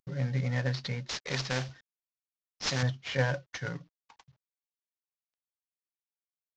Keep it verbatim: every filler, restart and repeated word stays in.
in the United States is the Sinatra Tour.